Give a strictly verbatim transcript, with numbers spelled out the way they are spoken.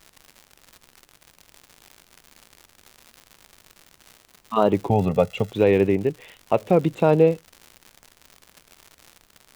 Harika olur bak, çok güzel yere değindin. Hatta bir tane